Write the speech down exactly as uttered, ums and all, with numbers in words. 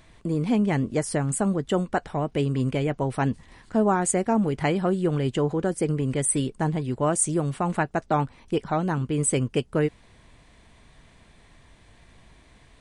年輕人日常生活中不可避免嘅一部分。佢話社交媒體可以用嚟做好多正面嘅事，但係如果使用方法不當，亦可能變成極具